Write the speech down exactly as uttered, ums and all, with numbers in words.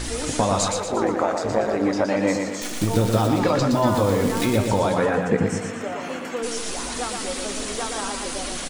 Palas Kurinkaaksi Helsingissä, niin, niin, niin tota, minkälaisen maan toi I F K-aika jätti?